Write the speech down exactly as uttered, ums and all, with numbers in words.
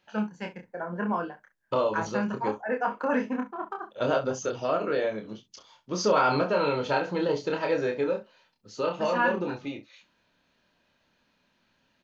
انت ساكت كده من غير ما اقول لك، اه عشان انت بالظبط خلاص كده. قريت افكاري. لا بس الحوار يعني مش، بص هو عامة انا مش عارف مين اللي هيشتري حاجة زي كده، بس هو مش الحوار برضه عارفه. مفيد.